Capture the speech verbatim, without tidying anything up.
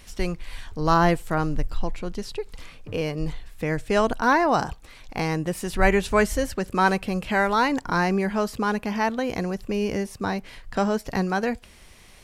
live from the Cultural District in Fairfield, Iowa. And this is Writers' Voices with Monica and Caroline. I'm your host, Monica Hadley, and with me is my co-host and mother,